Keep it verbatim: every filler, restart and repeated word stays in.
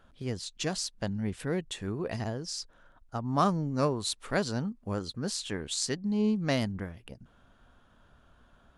He has just been referred to as, among those present was Mister Sidney Mandragon.